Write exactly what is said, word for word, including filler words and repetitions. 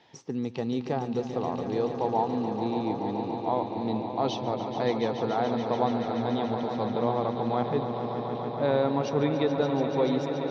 هندسة الميكانيكا، هندسة العربيات طبعًا دي من أ من أشهر حاجة في العالم طبعًا، ألمانيا متصدراها رقم واحد. آآ مشهورين جدًا وكويسين